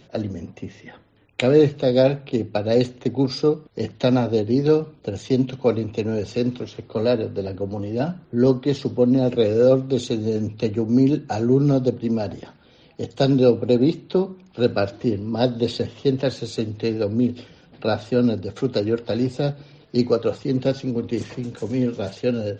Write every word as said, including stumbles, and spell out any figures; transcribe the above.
alimenticia. Cabe destacar que para este curso están adheridos trescientos cuarenta y nueve centros escolares de la comunidad, lo que supone alrededor de setenta y un mil alumnos de primaria, estando previsto repartir más de seiscientas sesenta y dos mil raciones de frutas y hortalizas y cuatrocientas cincuenta y cinco mil raciones